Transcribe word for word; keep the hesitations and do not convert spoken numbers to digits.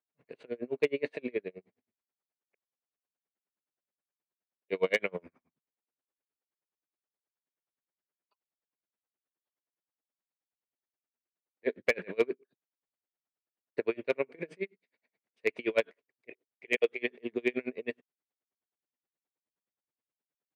Eso, nunca llegué a ser libre. Qué bueno. Eh, Espera, ¿te puedo, te puedo interrumpir así? Es que igual cre- creo que el gobierno en